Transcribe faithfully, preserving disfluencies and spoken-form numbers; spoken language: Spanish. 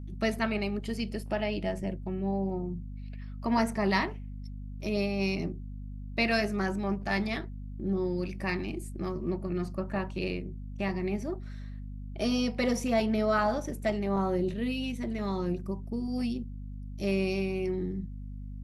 Pues también hay muchos sitios para ir a hacer como, como a escalar, eh, pero es más montaña, no volcanes, no, no conozco acá que, que hagan eso. Eh, pero sí hay nevados, está el nevado del Ruiz, el nevado del Cocuy. em,